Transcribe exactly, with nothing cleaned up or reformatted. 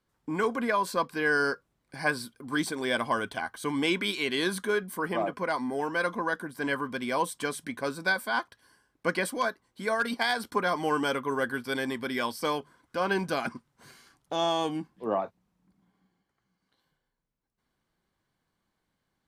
nobody else up there has recently had a heart attack. So maybe it is good for him right. to put out more medical records than everybody else just because of that fact. But guess what? He already has put out more medical records than anybody else. So done and done. Um, right.